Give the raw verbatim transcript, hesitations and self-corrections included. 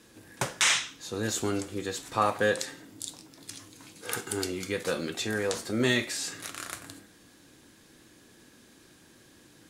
So this one, you just pop it, you get the materials to mix.